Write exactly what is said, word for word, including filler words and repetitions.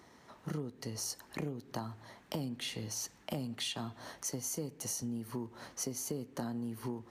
Rutes, ruta, anxious, anxia, sesete nivu, seseta nivu,